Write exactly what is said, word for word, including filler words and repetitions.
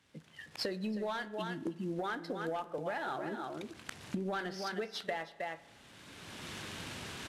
So you so want, you want you, if you want you to want walk, to walk around, around, you want to switch back back.